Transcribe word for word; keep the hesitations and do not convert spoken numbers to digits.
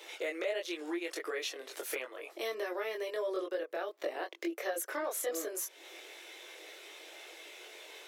and managing reintegration into the family. And, uh, Ryan, they know a little bit about that because Colonel Simpson's... Mm.